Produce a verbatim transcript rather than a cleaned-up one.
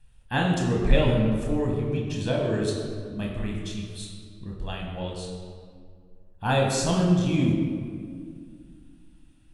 "And to repel him before he reaches ours, my brave chiefs," replied Wallace. "I have summoned you."